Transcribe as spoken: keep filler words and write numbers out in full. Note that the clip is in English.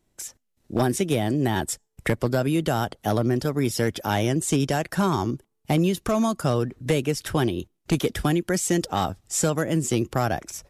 Once again, that's w w w dot elemental research inc dot com and use promo code Vegas twenty to get twenty percent off silver and zinc products.